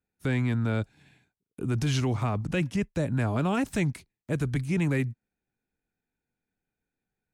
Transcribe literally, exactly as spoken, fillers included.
thing and the the digital hub. They get that now. And I think at the beginning they